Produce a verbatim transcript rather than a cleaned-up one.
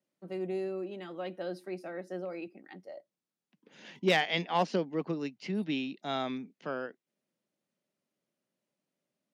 Vudu, you know, like those free services, or you can rent it. Yeah, and also real quickly, Tubi, um, for